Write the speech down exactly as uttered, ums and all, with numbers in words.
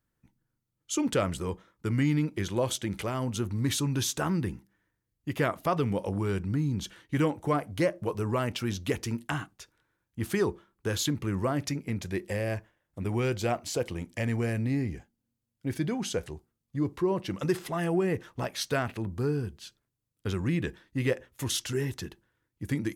Sometimes, though, the meaning is lost in clouds of misunderstanding. You can't fathom what a word means. You don't quite get what the writer is getting at. You feel they're simply writing into the air and the words aren't settling anywhere near you. And if they do settle, you approach them and they fly away like startled birds. As a reader, you get frustrated. You think that